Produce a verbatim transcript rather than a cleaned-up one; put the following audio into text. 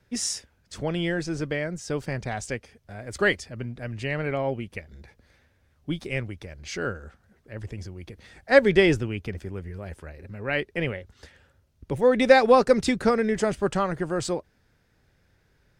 twenty years as a band, so fantastic. Uh, it's great. I've been I'm jamming it all weekend. Week and weekend, sure. Everything's a weekend. Every day is the weekend if you live your life right. Am I right? Anyway, before we do that, welcome to Conan Neutron's Protonic Reversal.